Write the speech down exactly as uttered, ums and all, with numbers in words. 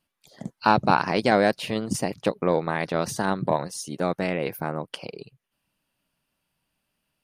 亞爸喺又一村石竹路買左三磅士多啤梨返屋企